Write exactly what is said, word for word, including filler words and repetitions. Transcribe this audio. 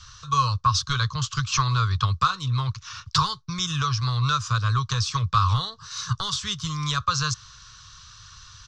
D'abord parce que la construction neuve est en panne, il manque trente mille logements neufs à la location par an. Ensuite, il n'y a pas assez